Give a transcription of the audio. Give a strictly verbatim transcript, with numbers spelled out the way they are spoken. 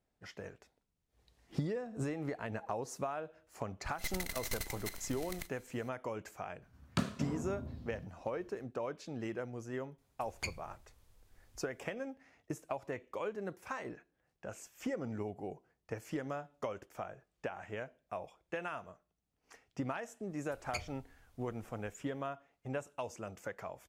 erstellt. Hier sehen wir eine Auswahl von Taschen aus der Produktion der Firma Goldpfeil. Diese werden heute im Deutschen Ledermuseum aufbewahrt. Zu erkennen ist auch der goldene Pfeil, das Firmenlogo der Firma Goldpfeil, daher auch der Name. Die meisten dieser Taschen wurden von der Firma in das Ausland verkauft.